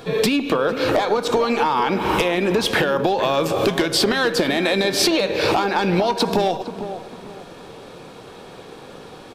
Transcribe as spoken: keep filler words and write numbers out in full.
deeper at what's going on in this parable of the Good Samaritan, and, and to see it on, on multiple